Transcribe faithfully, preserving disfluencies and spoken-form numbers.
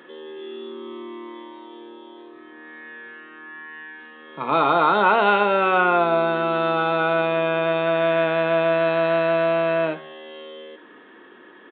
ಆ